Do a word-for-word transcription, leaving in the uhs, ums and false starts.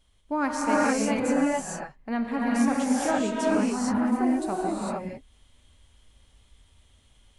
Why, said Violetta, and I'm having such a jolly time when I thought of it.